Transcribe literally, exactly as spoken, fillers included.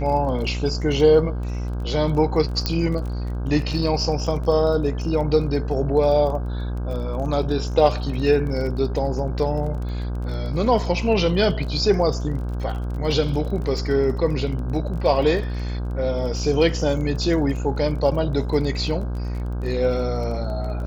euh, je fais ce que j'aime, j'ai un beau costume, les clients sont sympas, les clients donnent des pourboires, euh, on a des stars qui viennent euh, de temps en temps. Euh, non, non, franchement, j'aime bien. Puis tu sais, moi, ce qui me- enfin, moi j'aime beaucoup parce que comme j'aime beaucoup parler, euh, c'est vrai que c'est un métier où il faut quand même pas mal de connexion. Et, euh,